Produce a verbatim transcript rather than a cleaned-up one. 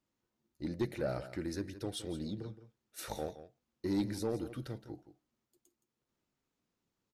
Il déclare que les habitants sont libres, francs et exempts de tout impôt.